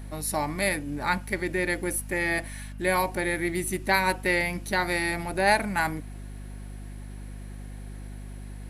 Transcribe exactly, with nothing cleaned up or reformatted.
Non so, a me anche vedere queste le opere rivisitate in chiave moderna